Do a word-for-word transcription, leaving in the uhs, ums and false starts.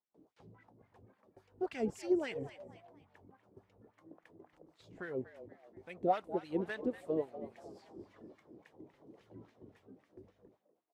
Okay, see you later. It's true. Thank God for the inventive phones.